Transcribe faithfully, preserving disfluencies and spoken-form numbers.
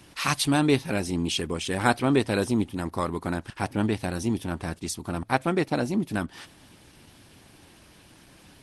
حتما بهتر از این میشه باشه، حتما بهتر از این میتونم کار بکنم، حتما بهتر از این میتونم تدریس بکنم، حتما بهتر از این میتونم